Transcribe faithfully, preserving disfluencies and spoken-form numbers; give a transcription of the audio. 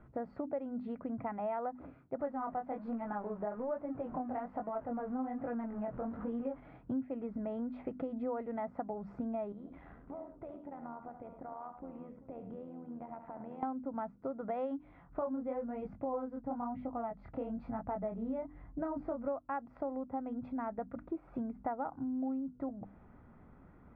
super indico em canela. Depois uma passadinha na luz da lua. Tentei comprar essa bota, mas não entrou na minha panturrilha, infelizmente. Fiquei de olho nessa bolsinha aí. Voltei para Nova Petrópolis, peguei um engarrafamento, mas tudo bem. Fomos eu e meu esposo tomar um chocolate quente na padaria. Não sobrou absolutamente nada, porque sim, estava muito